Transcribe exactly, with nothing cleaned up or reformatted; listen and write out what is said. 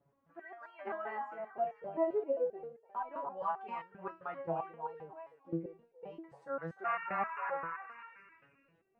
Apparently you don't ask any questions. I don't walk in with my dog in my stupid fake service dog vest.